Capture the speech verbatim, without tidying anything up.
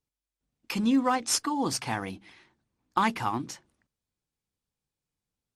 Can you write scores, Carrie? I can't.